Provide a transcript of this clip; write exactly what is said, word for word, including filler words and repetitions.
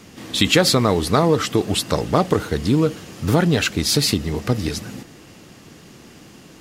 Сейчас она узнала, что у столба проходила дворняжка из соседнего подъезда.